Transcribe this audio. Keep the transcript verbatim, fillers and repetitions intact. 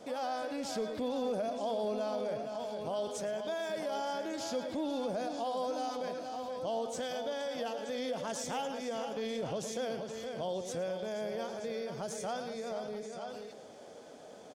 यार शुकू है औला में पौछे में यार शुकू है औला में पौछे में यानी हसन यानी हुसैन पौछे में यानी हसन यानी